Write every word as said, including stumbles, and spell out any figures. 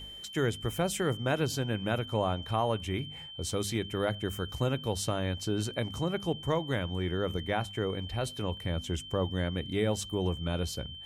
is Professor of Medicine and Medical Oncology, Associate Director for Clinical Sciences, and Clinical Program Leader of the Gastrointestinal Cancers Program at Yale School of Medicine.